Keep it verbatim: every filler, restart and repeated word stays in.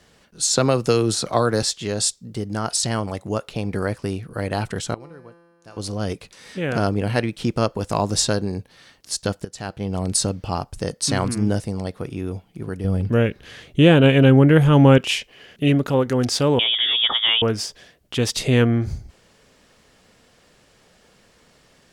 some of those artists just did not sound like what came directly right after. So I wonder what that was like. Yeah. Um, you know, how do you keep up with all of a sudden stuff that's happening on Sub Pop that sounds mm-hmm. nothing like what you, you were doing? Right. Yeah. And I, and I wonder how much Ian McCulloch going solo was just him